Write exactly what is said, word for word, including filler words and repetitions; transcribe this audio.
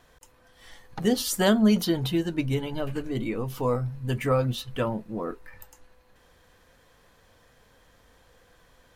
This then leads into the beginning of the video for The Drugs Don't Work.